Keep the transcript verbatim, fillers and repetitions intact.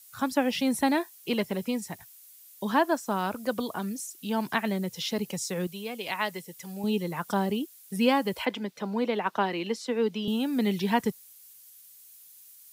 خمسة وعشرين سنة إلى ثلاثين سنة. وهذا صار قبل أمس يوم أعلنت الشركة السعودية لإعادة التمويل العقاري زيادة حجم التمويل العقاري للسعوديين من الجهات